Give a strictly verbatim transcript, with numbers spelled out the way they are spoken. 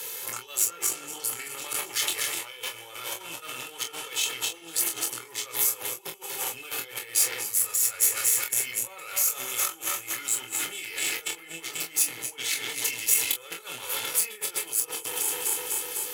Глаза и ноздри на макушке, поэтому анаконда может почти полностью погружаться в воду, находясь в засаде. Капибара – самый крупный грызун в мире, который может весить больше пятидесяти килограммов, делит эту заботу.